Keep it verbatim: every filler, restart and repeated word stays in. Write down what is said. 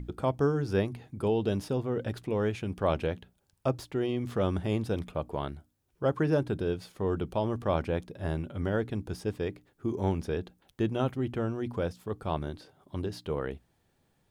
The copper, zinc, gold and silver exploration project upstream from Haines and Klukwan. Representatives for the Palmer Project and American Pacific, who owns it, did not return requests for comment on this story.